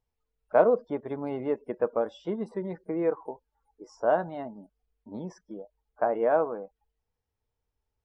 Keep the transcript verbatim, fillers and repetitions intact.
Короткие прямые ветки топорщились у них кверху, и сами они, низкие, корявые,